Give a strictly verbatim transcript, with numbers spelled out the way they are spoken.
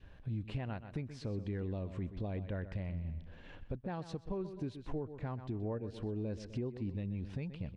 You cannot think so, dear love, replied D'Artagnan. But now suppose this poor Count de Wardes were less guilty than you think him.